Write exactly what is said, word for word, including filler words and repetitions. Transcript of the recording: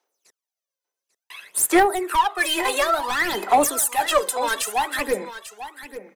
Still in property, Ayala Land, also scheduled to launch one hundred